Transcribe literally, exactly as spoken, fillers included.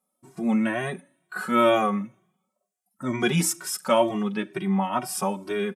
spune că îmi risc scaunul de primar sau de